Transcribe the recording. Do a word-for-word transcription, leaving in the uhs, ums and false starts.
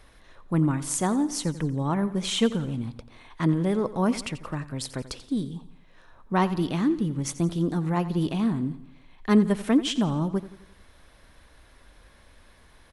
When Marcella served water with sugar in it and little oyster crackers for tea, Raggedy Andy was thinking of Raggedy Ann and the French doll with